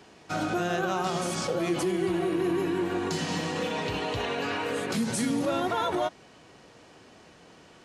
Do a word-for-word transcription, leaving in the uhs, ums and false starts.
But all we do, you do what I want.